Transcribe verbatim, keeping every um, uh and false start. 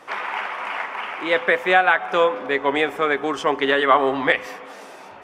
y especial acto de comienzo de curso, aunque ya llevamos un mes.